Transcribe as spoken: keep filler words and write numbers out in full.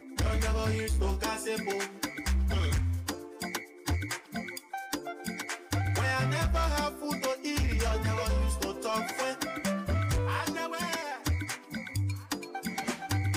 Drogheavo iść to kasę bo. When I never have food to eat, drogheavo used to talk when.